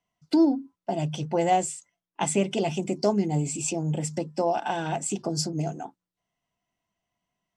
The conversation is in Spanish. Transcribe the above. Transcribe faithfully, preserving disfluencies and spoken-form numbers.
tú para que puedas hacer que la gente tome una decisión respecto a si consume o no?